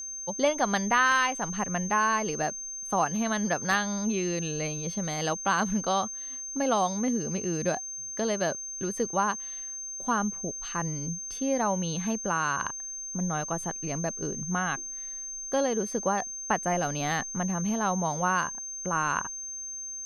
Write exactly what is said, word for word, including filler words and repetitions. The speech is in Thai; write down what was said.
เล่นกับมันได้สัมผัสมันได้หรือแบบสอนให้มันแบบนั่งยืนอะไรอย่างงี้ใช่ไหมแล้วปลามันก็ไม่ร้องไม่หือไม่อือด้วยก็เลยแบบรู้สึกว่าความผูกพันที่เรามีให้ปลามันน้อยกว่าสัตว์เลี้ยงแบบอื่นมากก็เลยรู้สึกว่าปัจจัยเหล่านี้มันทำให้เรามองว่าปลา